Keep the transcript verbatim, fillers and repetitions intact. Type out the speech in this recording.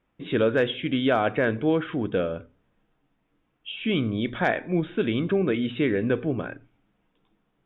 起了在叙利亚占多数的逊尼派穆斯林中的一些人的不满。